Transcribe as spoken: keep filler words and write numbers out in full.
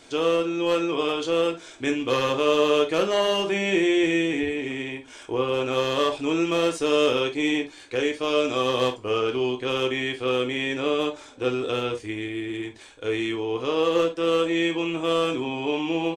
جل وشان من بهاك العظيم، ونحن المساكين كيف نقبلك بفمنا ذا الأثيم. أيها التائب هلم